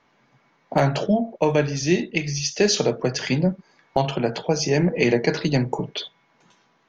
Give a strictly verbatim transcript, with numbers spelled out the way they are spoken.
Un trou ovalisé existait sur la poitrine, entre la troisième et la quatrième côte.